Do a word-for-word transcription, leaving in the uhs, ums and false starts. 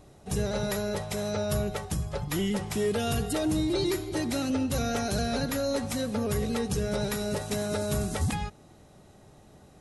जाता गीत राजनीत गंगा रोज भइल जाता।